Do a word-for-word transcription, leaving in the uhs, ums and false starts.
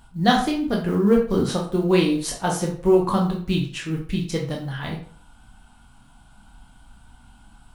Nothing but the ripples of the waves as they broke on the beach repeated the night.